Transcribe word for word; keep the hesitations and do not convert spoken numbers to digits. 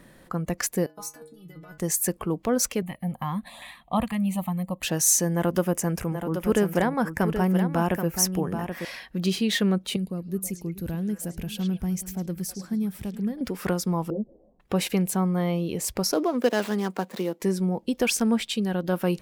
Konteksty ostatniej debaty z cyklu Polskie D N A organizowanego przez Narodowe Centrum Narodowe Kultury Centrum w ramach Kultury, kampanii, w ramach Barwy, kampanii Wspólne. Barwy. W dzisiejszym odcinku Audycji Kulturalnych zapraszamy Państwa do wysłuchania fragmentów rozmowy poświęconej sposobom wyrażania patriotyzmu i tożsamości narodowej